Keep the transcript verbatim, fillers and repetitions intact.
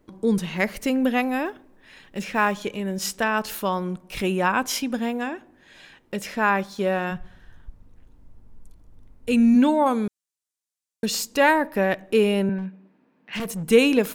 onthechting brengen. Het gaat je in een staat van creatie brengen. Het gaat je enorm versterken in het delen